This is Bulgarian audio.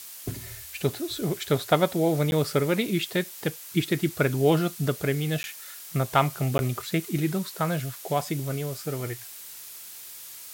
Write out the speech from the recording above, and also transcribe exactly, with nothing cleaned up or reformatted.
Ще, ще оставят Low Vanilla сървъри и ще, те, и ще ти предложат да преминеш натам към Burning Crusade или да останеш в Classic Vanilla сървърите.